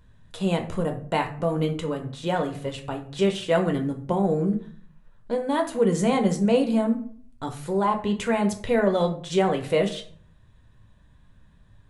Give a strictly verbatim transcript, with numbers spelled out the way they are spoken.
Can't put a backbone into a jellyfish by just showing him the bone. And that's what his aunt has made him, a flappy transparallel jellyfish.